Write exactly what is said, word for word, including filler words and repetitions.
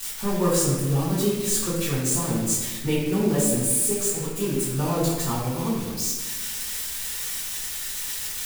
Her works on theology, scripture, and science made no less than six or eight large octavo volumes.